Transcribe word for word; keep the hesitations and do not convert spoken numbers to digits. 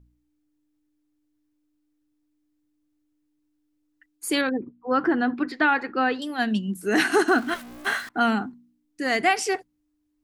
Siri，我可能不知道这个英文名字，嗯，对，但是